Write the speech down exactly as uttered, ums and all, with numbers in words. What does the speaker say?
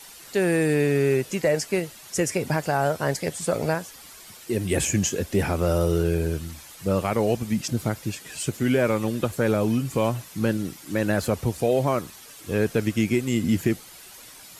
øh, de danske selskaber har klaret regnskabssæsonen, Lars? Jamen, jeg synes, at det har været, øh, været ret overbevisende, faktisk. Selvfølgelig er der nogen, der falder udenfor, men, men altså på forhånd, øh, da vi gik ind i, i feb-